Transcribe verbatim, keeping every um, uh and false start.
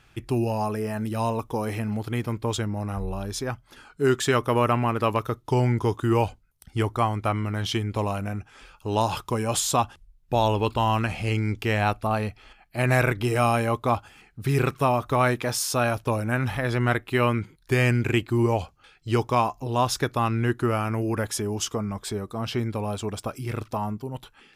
rituaalien jalkoihin, mutta niitä on tosi monenlaisia. Yksi, joka voidaan mainita, on vaikka Konkokyo, joka on tämmöinen shintolainen lahko, jossa palvotaan henkeä tai energiaa, joka virtaa kaikessa. Ja toinen esimerkki on Tenrikyo, joka lasketaan nykyään uudeksi uskonnoksi, joka on shintolaisuudesta irtaantunut.